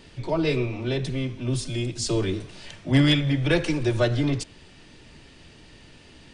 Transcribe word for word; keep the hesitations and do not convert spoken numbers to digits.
Calling, let me loosely, sorry, we will be breaking the virginity